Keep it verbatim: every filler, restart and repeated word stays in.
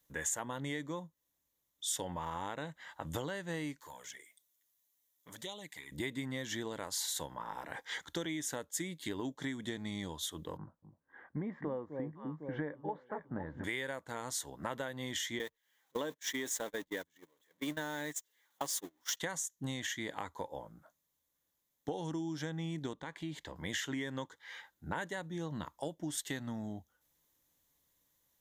de Samaniego, somár v levej koži. V ďalekej dedine žil raz somár, ktorý sa cítil ukrivdený osudom. Myslel si, že ostatné zvieratá sú nadanejšie, lepšie sa vedia v živote vynájsť a sú šťastnejšie ako on. Pohrúžený do takýchto myšlienok naďabil na opustenú